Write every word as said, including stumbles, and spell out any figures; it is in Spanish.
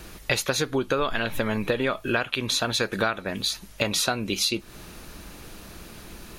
Está sepultado en el cementerio Larkin Sunset Gardens, en Sandy City.